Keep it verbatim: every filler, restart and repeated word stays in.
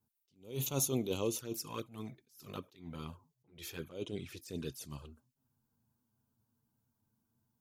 Die Neufassung der Haushaltsordnung ist unabdingbar, um die Verwaltung effizienter zu machen.